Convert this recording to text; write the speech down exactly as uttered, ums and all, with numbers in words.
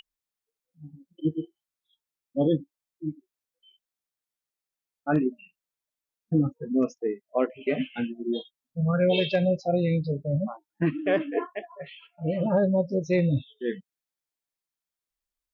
हाँ जी नमस्ते नमस्ते। और ठीक है? हाँ जी बढ़िया। हमारे वाले चैनल सारे यही चलते हैं। मतलब सेम है।